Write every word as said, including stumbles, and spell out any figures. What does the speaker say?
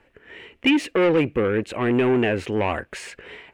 These early birds are known as larks,